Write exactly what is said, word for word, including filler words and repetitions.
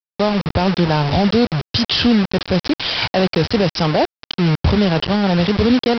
On vous parle de la rando dans Pitchoun cette fois-ci avec Sébastien Bach, qui est premier adjoint à la mairie de Bruniquel.